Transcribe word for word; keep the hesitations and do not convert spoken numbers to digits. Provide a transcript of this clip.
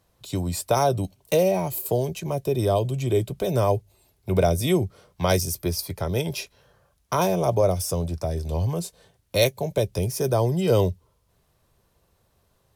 que o Estado é a fonte material do direito penal. No Brasil, mais especificamente, a elaboração de tais normas é competência da União.